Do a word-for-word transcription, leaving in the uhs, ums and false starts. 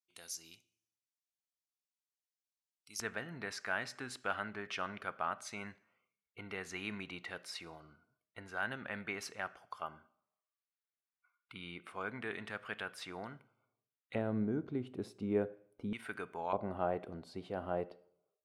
der See. Diese Wellen des Geistes behandelt Jon Kabat-Zinn in der See-Meditation in seinem M B S R-Programm. Die folgende Interpretation ermöglicht es dir, tiefe Geborgenheit und Sicherheit